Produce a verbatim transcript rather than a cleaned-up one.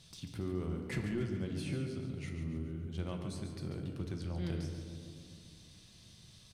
petit peu euh, curieuse et malicieuse. Je, j'avais un peu cette euh, hypothèse-là en mmh. tête.